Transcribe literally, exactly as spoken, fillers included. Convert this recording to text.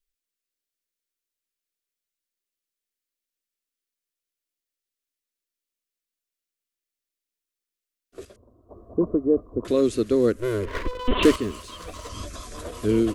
Who forgets to close the door at night? Chickens. Who